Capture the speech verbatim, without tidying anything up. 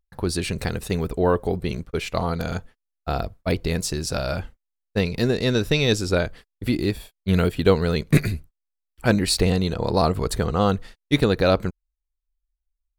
acquisition kind of thing with Oracle being pushed on uh, uh, ByteDance's uh, thing. And the and the thing is, is that if you if you know if you don't really understand, you know, a lot of what's going on, you can look it up and